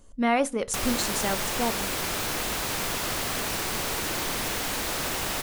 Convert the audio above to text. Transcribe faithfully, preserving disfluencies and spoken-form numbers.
Mary's lips pinched themselves together.